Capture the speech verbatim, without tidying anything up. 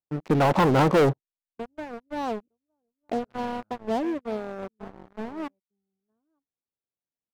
Thì nó thẳng đó cô. Đúng rồi, đúng rồi. Em uh, còn nhớ gì về nó không?